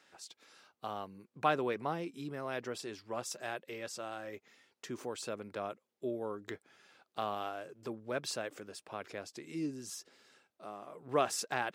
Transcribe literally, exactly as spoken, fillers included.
Um, by the way, my email address is russ at A S I two forty-seven dot org. Uh, the website for this podcast is uh, russ at